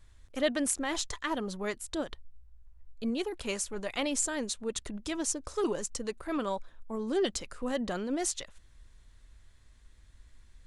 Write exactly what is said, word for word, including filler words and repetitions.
It had been smashed to atoms where it stood. In neither case were there any signs which could give us a clue as to the criminal or lunatic who had done the mischief.